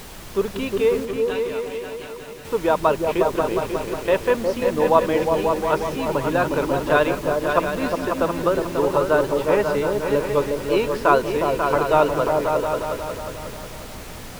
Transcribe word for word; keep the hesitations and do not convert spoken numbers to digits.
तुर्की के व्यापार क्षेत्र में एफएमसी नोवामेड की अस्सी महिला कर्मचारी छब्बीस सितंबर दो हज़ार छह से लगभग एक साल से हड़ताल पर।